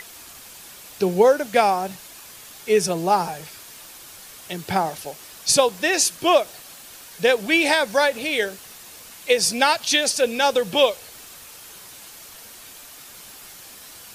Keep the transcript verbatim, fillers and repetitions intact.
The Word of God is alive and powerful. So this book that we have right here is not just another book.